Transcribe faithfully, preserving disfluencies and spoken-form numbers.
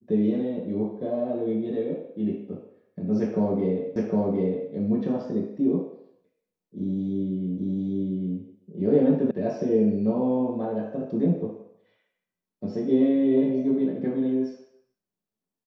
te viene y busca lo que quiere ver y listo. Entonces como que es como que es mucho más selectivo y, y, y obviamente te hace no malgastar tu tiempo. No sé qué, qué opina- qué opináis de eso.